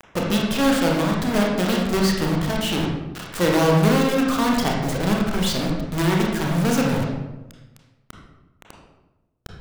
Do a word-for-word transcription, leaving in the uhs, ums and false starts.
But be careful not to let any skin touch you, for while you're in contact with another person, you will become visible.